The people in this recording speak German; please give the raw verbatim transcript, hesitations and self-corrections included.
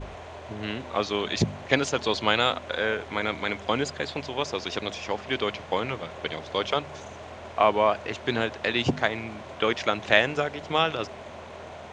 Mhm. Also, ich kenne es halt so aus meiner äh, meiner meinem Freundeskreis und so was. Also, ich habe natürlich auch viele deutsche Freunde, weil ich bin ja aus Deutschland. Aber ich bin halt ehrlich kein Deutschland-Fan, sage ich mal. Das